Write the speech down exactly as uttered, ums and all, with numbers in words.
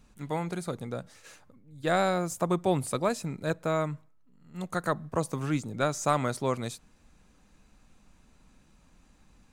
По-моему, три сотни, да. Я с тобой полностью согласен. Это, ну, как просто в жизни, да, самая сложная ситуация.